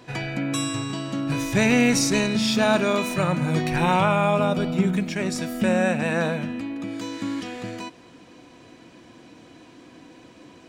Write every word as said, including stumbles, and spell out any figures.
Her face in shadow from her cowl, but you can trace her fair.